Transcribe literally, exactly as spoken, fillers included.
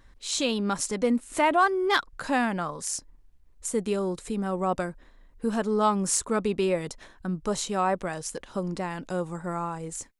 "She must have been fed on nut kernels," said the old female robber, who had a long scrubby beard and bushy eyebrows that hung down over her eyes.